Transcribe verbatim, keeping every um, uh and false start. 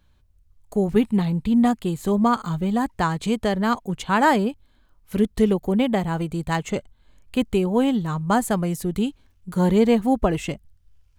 Covid નાઇન્ટીનના કેસોમાં આવેલા તાજેતરના ઉછાળાએ વૃદ્ધ લોકોને ડરાવી દીધા છે કે તેઓએ લાંબા સમય સુધી ઘરે રહેવું પડશે.